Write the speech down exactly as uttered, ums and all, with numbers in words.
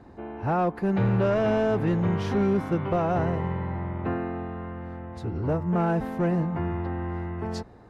How can love in truth abide? To love my friend, it's